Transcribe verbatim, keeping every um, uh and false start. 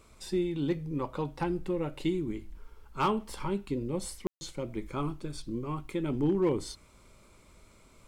Si ligno cantor kiwi, aut haec in nostros fabricates machina muros.